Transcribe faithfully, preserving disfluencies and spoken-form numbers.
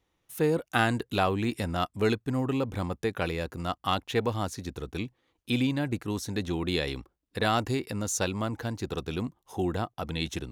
Fair and lovely എന്ന വെളുപ്പിനോടുള്ള ഭ്രമത്തെ കളിയാക്കുന്ന ആക്ഷേപഹാസ്യചിത്രത്തിൽ ഇലീന ഡിക്രൂസിന്റെ ജോഡിയായും രാധെ എന്ന സൽമാൻ ഖാൻ ചിത്രത്തിലും ഹൂഡ അഭിനയിച്ചിരുന്നു.